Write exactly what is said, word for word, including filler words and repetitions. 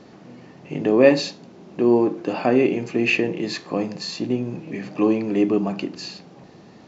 in the west though the higher inflation is coinciding with glowing labour markets